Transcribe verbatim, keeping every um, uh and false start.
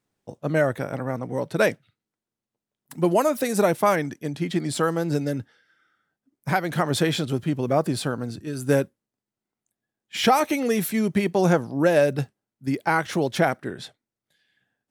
America and around the world today. But one of the things that I find in teaching these sermons and then having conversations with people about these sermons is that shockingly few people have read the actual chapters.